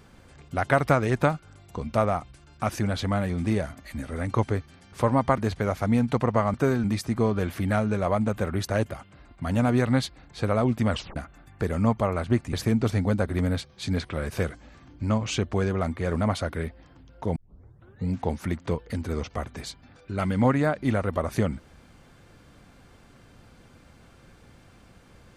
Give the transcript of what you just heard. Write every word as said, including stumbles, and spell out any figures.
La carta de ETA, contada hace una semana y un día en Herrera en COPE, forma parte del despedazamiento propagandístico del final de la banda terrorista ETA. Mañana viernes será la última semana, pero no para las víctimas. trescientos cincuenta crímenes sin esclarecer. No se puede blanquear una masacre como un conflicto entre dos partes. La memoria y la reparación.